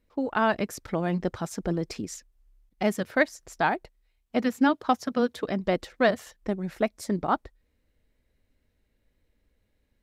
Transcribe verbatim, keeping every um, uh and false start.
who are exploring the possibilities. As a first start, it is now possible to embed Riff, the reflection bot,